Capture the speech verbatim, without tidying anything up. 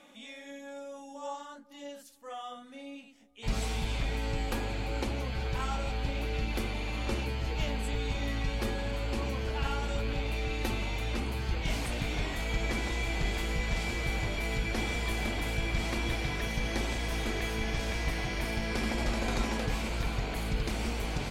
You want this from me? It's you, out of me. Into you, out of me. Into